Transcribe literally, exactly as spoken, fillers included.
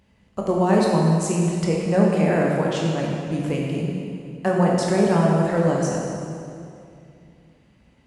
But the wise woman seemed to take no care of what she might be thinking, and went straight on with her lesson.